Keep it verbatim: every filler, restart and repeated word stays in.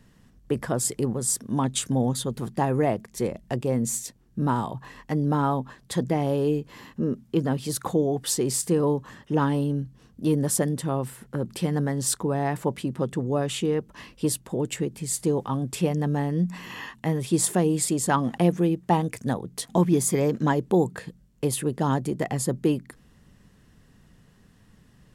because it was much more sort of direct against Mao. And Mao today, you know, his corpse is still lying in the center of uh, Tiananmen Square for people to worship. His portrait is still on Tiananmen, and his face is on every banknote. Obviously, my book is regarded as a big